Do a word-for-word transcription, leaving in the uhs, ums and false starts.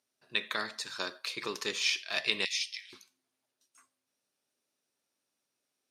na gcartacha cigialtais a ionestú.